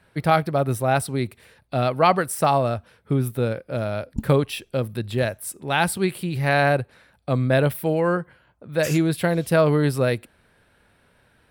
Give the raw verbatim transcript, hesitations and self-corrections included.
We talked about this last week. Uh, Robert Saleh, who's the uh, coach of the Jets, last week he had a metaphor that he was trying to tell where he's like,